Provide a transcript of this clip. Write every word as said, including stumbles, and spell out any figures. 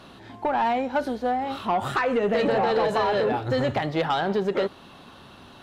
过来喝水水，好嗨的那种，对对对对对对，这就感觉好像就是跟